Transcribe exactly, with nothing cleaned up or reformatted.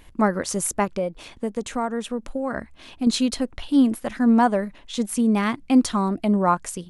Margaret suspected that the Trotters were poor, and she took pains that her mother should see Nat and Tom and Roxy.